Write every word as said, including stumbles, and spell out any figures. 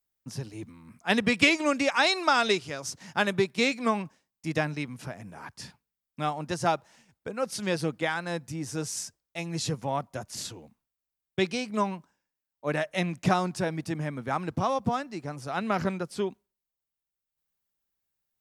unser Leben. Eine Begegnung, die einmalig ist. Eine Begegnung, die dein Leben verändert. Ja, und deshalb benutzen wir so gerne dieses englische Wort dazu. Begegnung oder Encounter mit dem Himmel. Wir haben eine PowerPoint, die kannst du anmachen dazu.